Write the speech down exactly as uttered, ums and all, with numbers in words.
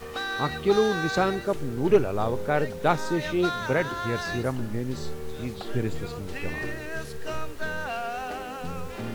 اکھ کِلوٗ نِسان کپ نوٗڈل علاوٕ کر دَہ سیشے برٛٮ۪ڈ ہیر سِرم میٲنِس چیٖزٕ فہرستس منٛز جمع۔